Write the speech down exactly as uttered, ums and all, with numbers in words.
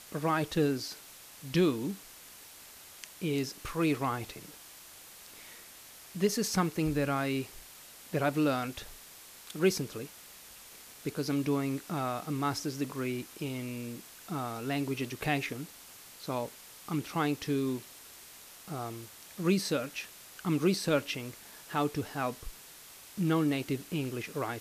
writers do is pre-writing. This is something that I that I've learned recently because I'm doing uh, a master's degree in uh, language education. So I'm trying to um, research. I'm researching how to help non-native English writers.